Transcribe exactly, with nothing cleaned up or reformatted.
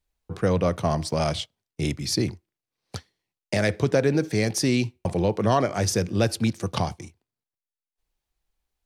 prel.com slash ABC. And I put that in the fancy envelope, and on it, I said, let's meet for coffee.